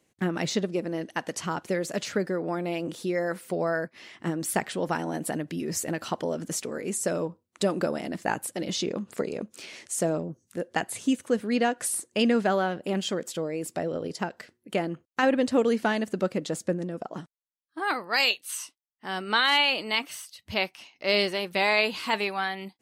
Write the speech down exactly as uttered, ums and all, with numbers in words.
Um, I should have given it at the top. There's a trigger warning here for um, sexual violence and abuse in a couple of the stories. So don't go in if that's an issue for you. So th- that's Heathcliff Redux, a novella and short stories by Lily Tuck. Again, I would have been totally fine if the book had just been the novella. All right. Uh, my next pick is a very heavy one.